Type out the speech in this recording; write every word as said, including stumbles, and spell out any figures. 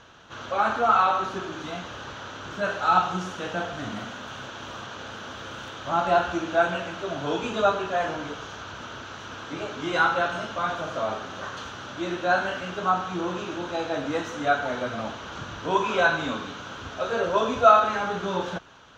पांचवा आप इससे पूछें सर आप जिस सेटअप में हैं वहाँ पे आपकी रिटायरमेंट इनकम होगी जब आप रिटायर्ड होंगे, ठीक है। ये यहाँ पे आपने पांचवा सवाल पूछा, ये रिटायरमेंट इनकम आपकी होगी, वो कहेगा यस या कहेगा नो, होगी या नहीं होगी। अगर होगी तो आपने यहाँ पे दो ऑप्शन